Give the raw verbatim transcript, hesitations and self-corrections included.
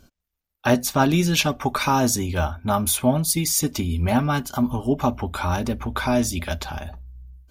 Als walisischer Pokalsieger nahm Swansea City mehrmals am Europapokal der Pokalsieger teil.